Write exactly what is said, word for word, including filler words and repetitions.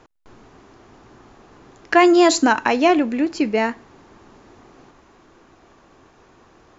конечно а я люблю тебя